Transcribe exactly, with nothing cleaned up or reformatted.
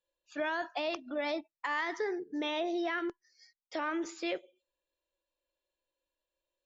From eighth grade at Merriam Township.